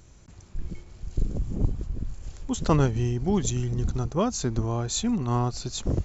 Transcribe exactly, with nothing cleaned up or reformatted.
установи будильник на двадцать два семнадцать